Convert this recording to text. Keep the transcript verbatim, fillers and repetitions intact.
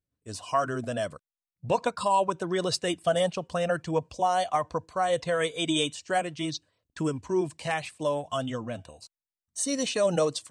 is harder than ever. Book a call with the Real Estate Financial Planner to apply our proprietary eighty-eight strategies to improve cash flow on your rentals. See the show notes for